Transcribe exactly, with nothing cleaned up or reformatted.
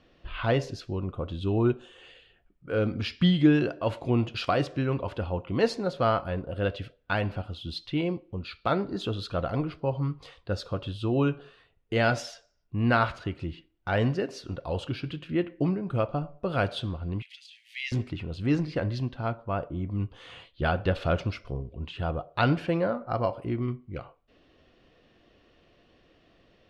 Heißt, es wurden Cortisol-Spiegel aufgrund Schweißbildung auf der Haut gemessen. Das war ein relativ einfaches System und spannend ist, du hast es gerade angesprochen, dass Cortisol erst nachträglich einsetzt und ausgeschüttet wird, um den Körper bereit zu machen, nämlich das Wesentliche. Und das Wesentliche an diesem Tag war eben ja der Fallschirmsprung. Und ich habe Anfänger, aber auch eben ja